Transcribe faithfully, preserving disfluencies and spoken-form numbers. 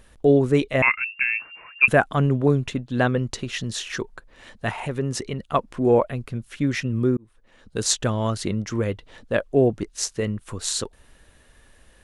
All the air, their unwonted lamentations shook. The heavens in uproar and confusion moved. The stars in dread their orbits then forsook.